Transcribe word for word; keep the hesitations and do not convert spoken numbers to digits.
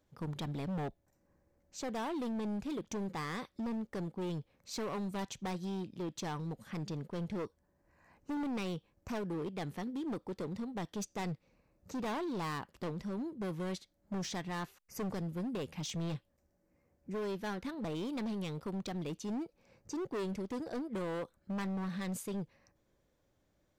không không một. Sau đó, Liên minh thế lực trung tả lên cầm quyền sau ông Vajpayee lựa chọn một hành trình quen thuộc. Liên minh này theo đuổi đàm phán bí mật của Tổng thống Pakistan, khi đó là Tổng thống Pervez Musharraf xung quanh vấn đề Kashmir. Rồi vào tháng bảy năm hai không không chín, chính quyền Thủ tướng Ấn Độ Manmohan Singh